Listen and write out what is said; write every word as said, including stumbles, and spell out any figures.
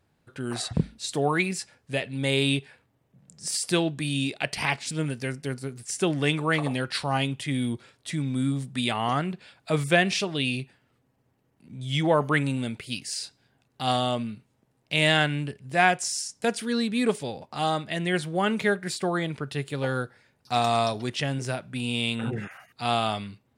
characters' stories that may still be attached to them, that they're, they're, they're still lingering and they're trying to to move beyond. Eventually, you are bringing them peace. Um, and that's that's really beautiful. Um, and there's one character story in particular, uh, which ends up being um,